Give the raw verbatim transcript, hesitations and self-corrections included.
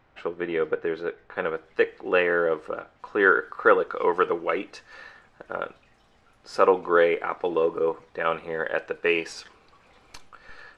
actual video, but there's a kind of a thick layer of uh, clear acrylic over the white uh, subtle gray Apple logo down here at the base.